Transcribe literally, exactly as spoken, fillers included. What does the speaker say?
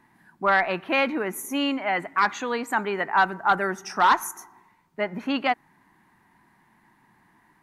where a kid who is seen as actually somebody that others trust, that he gets